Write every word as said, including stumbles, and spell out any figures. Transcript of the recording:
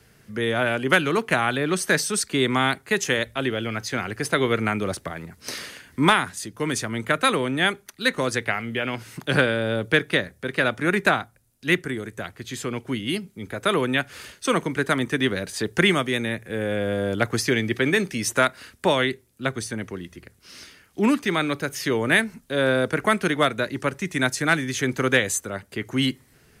a livello locale lo stesso schema che c'è a livello nazionale, che sta governando la Spagna. Ma siccome siamo in Catalogna, le cose cambiano. Eh, perché? Perché la priorità, le priorità che ci sono qui in Catalogna sono completamente diverse. Prima viene eh, la questione indipendentista, poi la questione politica. Un'ultima annotazione eh, per quanto riguarda i partiti nazionali di centrodestra, che qui